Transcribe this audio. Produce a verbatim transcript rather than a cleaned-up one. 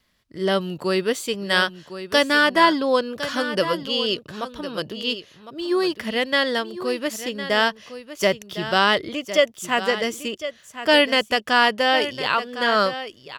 ꯂꯝꯀꯣꯏꯕꯁꯤꯡꯅ ꯀꯟꯅꯗꯥ ꯂꯣꯟ ꯈꯪꯗꯕꯒꯤ ꯃꯐꯝ ꯑꯗꯨꯒꯤ ꯃꯤꯑꯣꯏ ꯈꯔꯅ ꯂꯝꯀꯣꯏꯕꯁꯤꯡꯗ ꯆꯠꯈꯤꯕ ꯂꯤꯆꯠ ꯁꯥꯖꯠ ꯑꯁꯤ ꯀꯔꯅꯥꯇꯀꯥꯗ ꯌꯥꯝꯅ